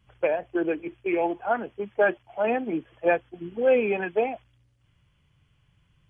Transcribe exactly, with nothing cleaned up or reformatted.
factor that you see all the time is these guys plan these attacks way in advance.